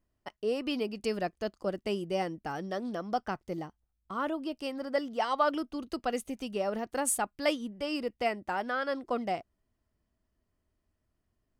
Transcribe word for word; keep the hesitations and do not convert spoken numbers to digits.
A-B negative ರಕ್ತದ್ ಕೊರತೆ ಇದೆ ಅಂತ ನಂಗ್ ನಂಬಕ್ಕಾಗ್ತಿಲ್ಲ. ಆರೋಗ್ಯ ಕೇಂದ್ರದಲ್ ಯಾವಾಗ್ಲೂ ತುರ್ತು ಪರಿಸ್ಥಿತಿಗೆ ಅವ್ರತ್ರ ಸಪ್ಲೈ ಇದ್ದೇ ಇರುತ್ತೆ ಅಂತ ನಾನ್ ಅನ್ಕೊಂಡೆ.